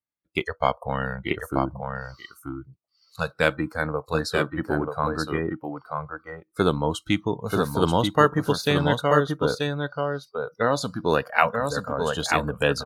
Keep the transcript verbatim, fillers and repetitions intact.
get your popcorn, get, get your food. popcorn, get your food. Like that'd be kind of a place where people would congregate. People would congregate. For the most people, for, for, for the most people, part, people for, stay for in their cars. People stay in their cars, but there are also people like out. There are also people like just in the beds